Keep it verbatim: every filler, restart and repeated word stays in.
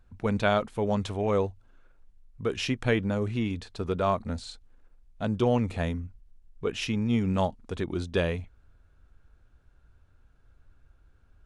went out for want of oil, but she paid no heed to the darkness. And dawn came, but she knew not that it was day.